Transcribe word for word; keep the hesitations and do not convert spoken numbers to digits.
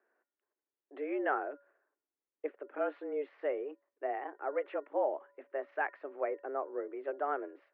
Do you know if the person you see there are rich or poor, if their sacks of wheat are not rubies or diamonds?